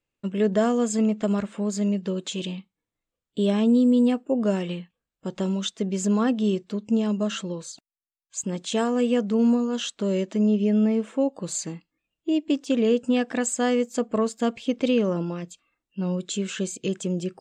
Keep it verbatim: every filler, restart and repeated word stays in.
наблюдала за метаморфозами дочери. И они меня пугали, потому что без магии тут не обошлось. Сначала я думала, что это невинные фокусы, и пятилетняя красавица просто обхитрила мать, научившись этим диковинным